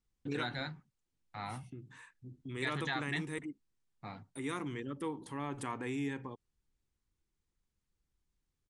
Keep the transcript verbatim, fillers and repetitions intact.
मेरा उत्तराखंड। हाँ। क्या मेरा तो सोचा आपने? प्लानिंग था कि हाँ। यार मेरा तो थोड़ा ज्यादा ही है